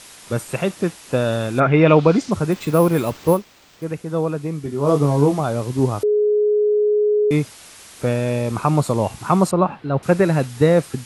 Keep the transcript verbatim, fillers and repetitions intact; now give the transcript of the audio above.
بس حته آه، لا هي لو باريس ما خدتش دوري الابطال كده كده ولا ديمبلي ولا دوناروما هياخدوها. ايه في محمد صلاح محمد صلاح لو خد الهداف